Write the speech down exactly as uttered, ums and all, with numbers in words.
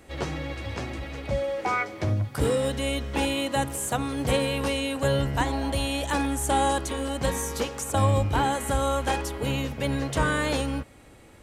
Could it be that someday we will find the answer to this jigsaw puzzle that we've been trying